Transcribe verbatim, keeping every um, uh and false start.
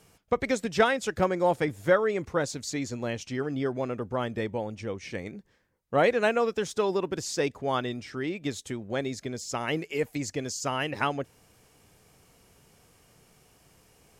but because the Giants are coming off a very impressive season last year in year one under Brian Daboll and Joe Schoen, right? And I know that there's still a little bit of Saquon intrigue as to when he's going to sign, if he's going to sign, how much.